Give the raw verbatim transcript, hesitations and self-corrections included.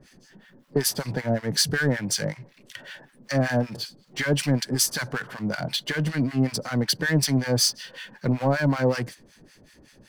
is something I'm experiencing. And judgment is separate from that. Judgment means I'm experiencing this, and why am I like